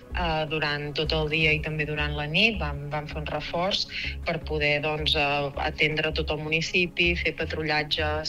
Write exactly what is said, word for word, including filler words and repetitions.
Uh, durant tot el dia i també durant la nit vam, vam fer un reforç per poder doncs, uh, atendre tot el municipi, fer patrullatges